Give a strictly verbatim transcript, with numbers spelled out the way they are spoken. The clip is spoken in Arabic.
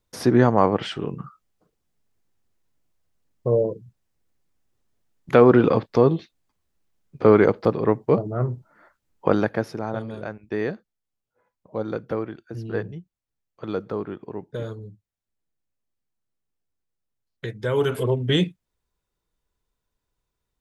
سيبيها مع برشلونة. اه. دوري الأبطال، دوري أبطال أوروبا، تمام. ولا كأس العالم تمام. للأندية، ولا الدوري مم. الأسباني، ولا الدوري الأوروبي؟ تمام. الدوري الأوروبي.